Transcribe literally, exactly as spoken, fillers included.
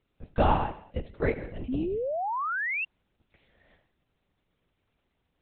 But God is greater than evil.